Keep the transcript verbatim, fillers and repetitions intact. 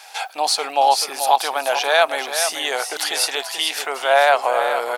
non seulement ces ordures ménagères, mais aussi euh, le tri sélectif, le verre, euh,